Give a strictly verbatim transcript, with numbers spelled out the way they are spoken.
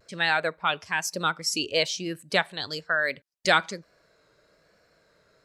to my other podcast, Democracy-ish, you've definitely heard Doctor